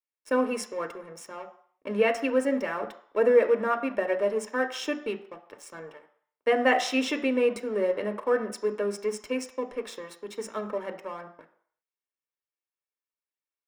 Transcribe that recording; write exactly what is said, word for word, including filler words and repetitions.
So he swore to himself, and yet he was in doubt whether it would not be better that his heart should be plucked asunder, than that she should be made to live in accordance with those distasteful pictures which his uncle had drawn for her.